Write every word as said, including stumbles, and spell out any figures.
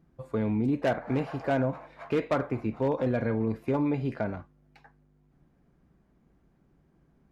Fue un militar mexicano que participó en la Revolución Mexicana.